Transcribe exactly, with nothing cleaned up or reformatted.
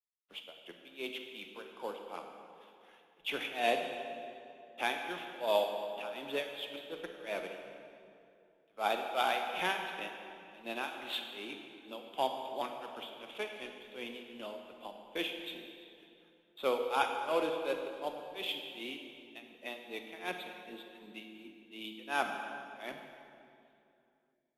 perspective. B H P, brake horsepower. It's your head times your flow times that specific gravity divided by constant, and then obviously no pump one hundred percent efficient, so you need to know the pump efficiency. So I notice that the pump efficiency and, and the constant is in the, the denominator, okay?